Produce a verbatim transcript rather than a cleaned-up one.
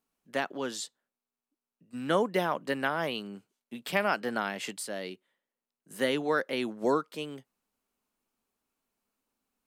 that was no doubt denying, you cannot deny, I should say, they were a working